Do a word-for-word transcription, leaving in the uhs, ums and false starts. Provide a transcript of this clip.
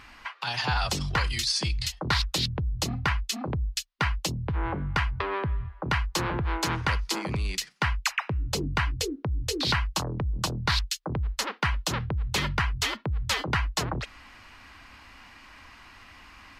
I have what you seek. What do you need?